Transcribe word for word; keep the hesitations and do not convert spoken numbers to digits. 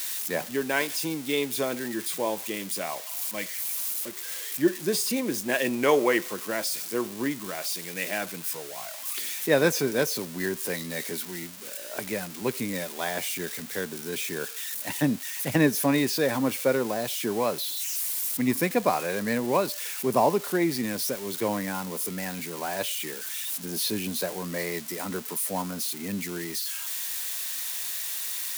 Yeah. You're nineteen games under and you're twelve games out. Like, like you're, this team is not, in no way progressing. They're regressing, and they have been for a while. Yeah, that's a, that's a weird thing, Nick, is we, again, looking at last year compared to this year. And and it's funny you say how much better last year was. When you think about it, I mean, it was. With all the craziness that was going on with the manager last year, the decisions that were made, the underperformance, the injuries,